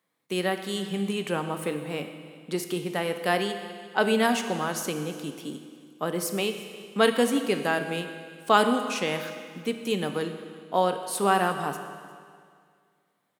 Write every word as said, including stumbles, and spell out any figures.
تیرہ کی Hindi drama film ہے جس کی ہدایت کاری اویناش کمار سنگھ نے کی تھی اور اس میں مرکزی کردار میں فاروق شیخ، دیپتی نول اور سوارا بھاس